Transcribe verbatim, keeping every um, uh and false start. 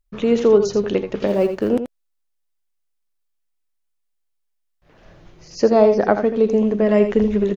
Please do also click the bell icon. So guys, after clicking the bell icon, you will